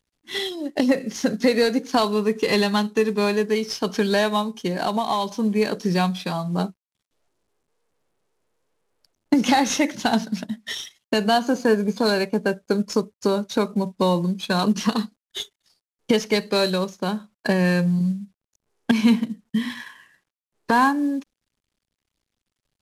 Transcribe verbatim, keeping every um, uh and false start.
Evet, periyodik tablodaki elementleri böyle de hiç hatırlayamam ki ama altın diye atacağım şu anda. Gerçekten mi? Nedense sezgisel hareket ettim, tuttu. Çok mutlu oldum şu anda. Keşke hep böyle olsa. Eee, ben